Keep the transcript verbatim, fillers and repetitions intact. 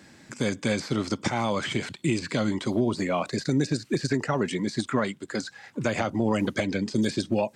there, there's sort of the power shift is going towards the artist. And this is this is encouraging. This is great because they have more independence, and this is what